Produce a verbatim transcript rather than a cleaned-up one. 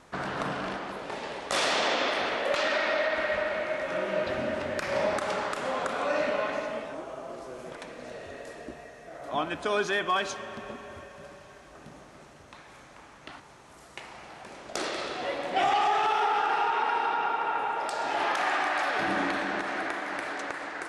On the toes here, boys.